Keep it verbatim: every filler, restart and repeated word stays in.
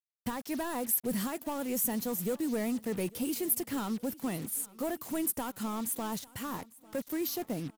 Pack your bags with high-quality essentials you'll be wearing for vacations to come with Quince. Go to quince dot com slash pack for free shipping